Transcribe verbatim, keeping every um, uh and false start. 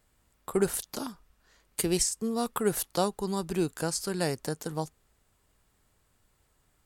Klufta. Kvisten var klufta og kunne brukast til å leite etter vatn.